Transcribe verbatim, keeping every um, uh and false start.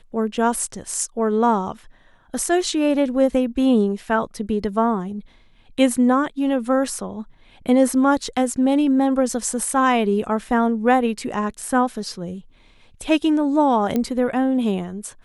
or justice or love associated with a being felt to be divine is not universal, inasmuch as many members of society are found ready to act selfishly, taking the law into their own hands,